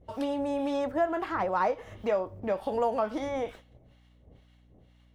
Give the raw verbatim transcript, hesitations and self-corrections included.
มีมีมีเพื่อนมันถ่ายไว้เดี๋ยวเดี๋ยวคงลงอ่ะพี่